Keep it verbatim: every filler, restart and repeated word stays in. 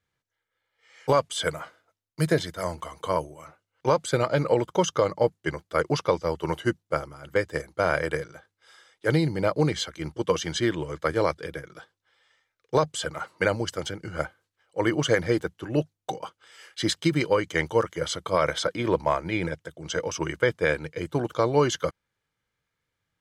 Lapsena. Miten sitä onkaan kauan? Lapsena en ollut koskaan oppinut tai uskaltautunut hyppäämään veteen pää edellä. Ja niin minä unissakin putosin silloilta jalat edellä. Lapsena, minä muistan sen yhä, oli usein heitetty lukkoa, siis kivi oikein korkeassa kaaressa ilmaan niin, että kun se osui veteen, niin ei tullutkaan loiska.